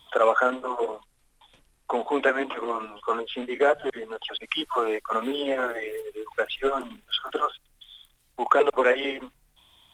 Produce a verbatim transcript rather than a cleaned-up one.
trabajando conjuntamente con, con el sindicato y nuestros equipos de economía, de, de educación, nosotros buscando por ahí